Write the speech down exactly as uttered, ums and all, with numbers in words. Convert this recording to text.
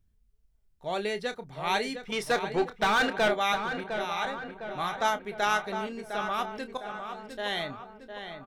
कॉलेजक भारी फीसक भुगतान करबाक विचार माता पिताक नींद समाप्त कऽ दैत छनि।